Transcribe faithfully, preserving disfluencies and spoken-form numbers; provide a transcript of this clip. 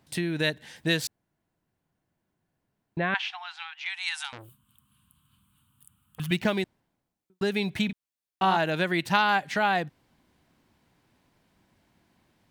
to that this nationalism of Judaism is becoming living people of God of every ty- tribe.